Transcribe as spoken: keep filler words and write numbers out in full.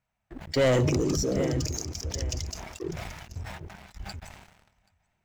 Deadly zone.